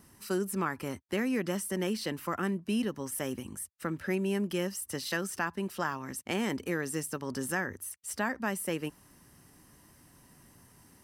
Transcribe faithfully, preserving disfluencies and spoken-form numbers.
Foods Market. They're your destination for unbeatable savings. From premium gifts to show-stopping flowers and irresistible desserts. Start by saving